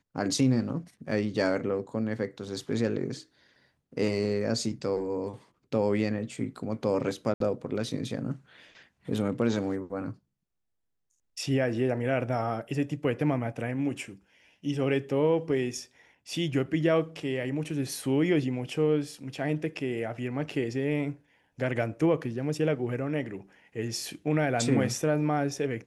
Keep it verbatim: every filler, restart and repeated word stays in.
al cine, ¿no? Ahí ya verlo con efectos especiales, eh, así todo, todo bien hecho y como todo respaldado por la ciencia, ¿no? Eso me parece muy bueno. Sí, ayer, a mí la verdad, ese tipo de temas me atraen mucho. Y sobre todo, pues, sí, yo he pillado que hay muchos estudios y muchos, mucha gente que afirma que ese gargantúa, que se llama así el agujero negro, es una de las Sí, muestras más efectivas